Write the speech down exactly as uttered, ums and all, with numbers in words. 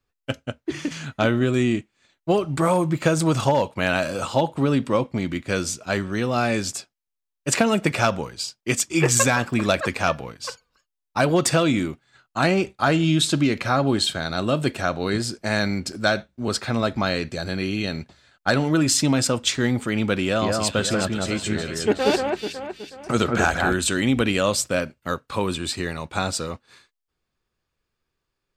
I really, well, bro, because with Hulk, man, I, Hulk really broke me because I realized it's kind of like the Cowboys. It's exactly like the Cowboys. I will tell you, I I used to be a Cowboys fan. I love the Cowboys, and that was kind of like my identity. And I don't really see myself cheering for anybody else, yeah, especially yeah, the Patriots or the or Packers the or anybody else that are posers here in El Paso.